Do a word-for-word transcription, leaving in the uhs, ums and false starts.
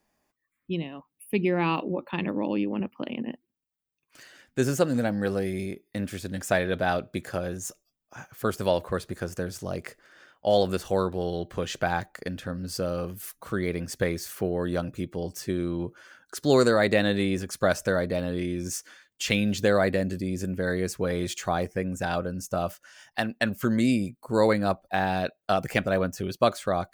you know, figure out what kind of role you want to play in it. This is something that I'm really interested and excited about because, first of all, of course, because there's like all of this horrible pushback in terms of creating space for young people to explore their identities, express their identities, change their identities in various ways, try things out and stuff. And and for me, growing up at uh, the camp that I went to was Bucks Rock,